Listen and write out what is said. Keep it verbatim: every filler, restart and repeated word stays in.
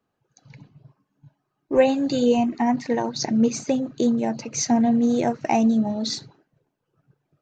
Reindeer and antelopes are missing in your taxonomy of animals.